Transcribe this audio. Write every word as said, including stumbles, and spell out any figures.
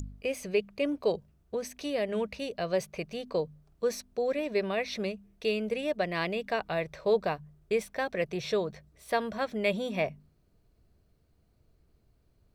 इस विक्टिम को, उसकी अनूठी अवस्थिति को, उस पूरे विमर्श में, केंद्रीय बनाने का अर्थ होगा, इसका प्रतिशोध, संभव नहीं है।